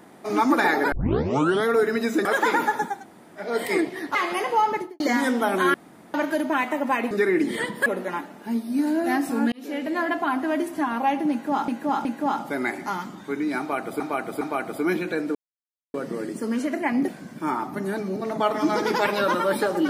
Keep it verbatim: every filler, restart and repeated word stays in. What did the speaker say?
നമ്മുടെ ആഗ്രഹം ഒരുമിച്ച് അങ്ങനെ പോകാൻ പറ്റത്തില്ല. എന്താണ് അവർക്കൊരു പാട്ടൊക്കെ പാടി കൊടുക്കണം. അയ്യോ ഞാൻ സുമേഷ് ചേട്ടൻ അവിടെ പാട്ട് പാടി സ്റ്റാറായിട്ട് നിക്കുവാ നിക്കുവാ നിക്കുവാ തന്നെ. ഞാൻ പാട്ട് പാട്ട് പാട്ട് സുമേഷ് ചേട്ടൻ എന്ത് പാട്ട് പാടി? സുമേഷ് ചേട്ടൻ രണ്ട്. ആ അപ്പൊ ഞാൻ മൂന്നെണ്ണം പാടണമെന്നാണ് നീ പറഞ്ഞത്. പക്ഷെ അതില്ല.